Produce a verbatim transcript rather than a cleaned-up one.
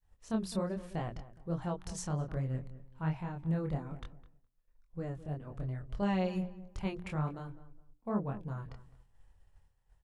Some sort of fete will help to celebrate it, I have no doubt, with an open-air play, tank drama, or whatnot.